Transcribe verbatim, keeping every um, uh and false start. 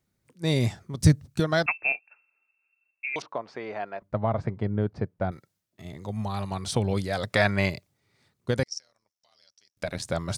Niin, mutta sitten kyllä mä uskon siihen, että varsinkin nyt sitten niin kuin maailman sulun jälkeen, niin kuitenkin seurannut paljon Twitteristä tämmöistä